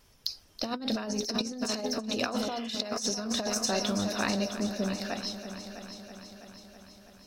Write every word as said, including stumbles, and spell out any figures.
Damit war sie zu diesem Zeitpunkt die auflagenstärkste Sonntagszeitung im Vereinigten Königreich.